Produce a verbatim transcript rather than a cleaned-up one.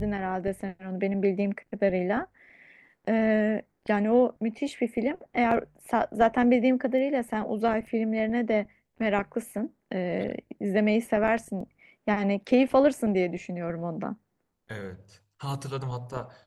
herhalde sen onu benim bildiğim kadarıyla. Ee, Yani o müthiş bir film. Eğer sa- zaten bildiğim kadarıyla sen uzay filmlerine de meraklısın. Ee, izlemeyi seversin. Yani keyif alırsın diye düşünüyorum ondan. Evet. Ha, hatırladım, hatta